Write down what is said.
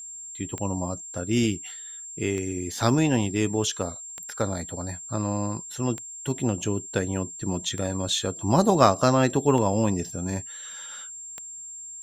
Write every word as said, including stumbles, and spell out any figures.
っていうところもあったり、えー、寒いのに冷房しかつかないとかね、あのー、その時の状態によっても違いますし、あと窓が開かないところが多いんですよね。